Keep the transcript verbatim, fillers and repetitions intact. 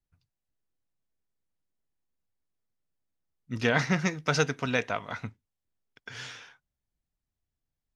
Ya, pásate por la etapa.